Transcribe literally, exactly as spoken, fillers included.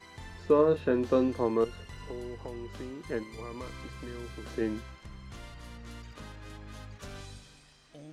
Sir Shenton Thomas, Oh Hong Sing, and Muhammad Ismail Hussein.